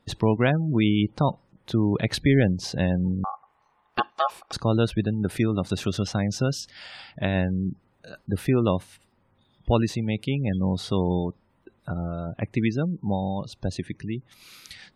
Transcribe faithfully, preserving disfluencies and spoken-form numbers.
this program, we talk to experienced and scholars within the field of the social sciences and the field of policy making and also uh, activism more specifically,